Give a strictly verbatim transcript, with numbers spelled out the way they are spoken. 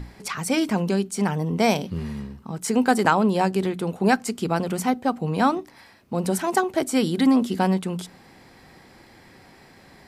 자세히 담겨있진 않은데 음. 어, 지금까지 나온 이야기를 좀 공약직 기반으로 살펴보면 먼저 상장 폐지에 이르는 기간을 좀 기...